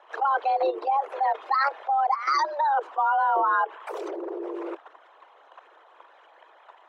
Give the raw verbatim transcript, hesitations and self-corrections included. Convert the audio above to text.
clock and he gets the backboard and the follow-up.